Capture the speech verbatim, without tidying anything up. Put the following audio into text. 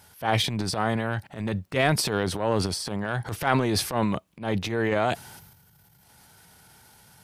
fashion designer, and a dancer as well as a singer. Her family is from Nigeria.